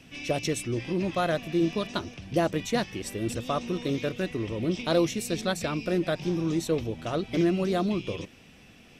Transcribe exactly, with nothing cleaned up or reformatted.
Și acest lucru nu pare atât de important. De apreciat este însă faptul că interpretul român a reușit să-și lase amprenta timbrului său vocal în memoria multor.